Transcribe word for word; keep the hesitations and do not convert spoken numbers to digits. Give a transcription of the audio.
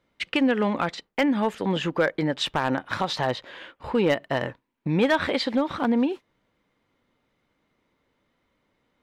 kinderlongarts en hoofdonderzoeker in het Spaarne Gasthuis. Goedemiddag uh, is het nog, Annemie?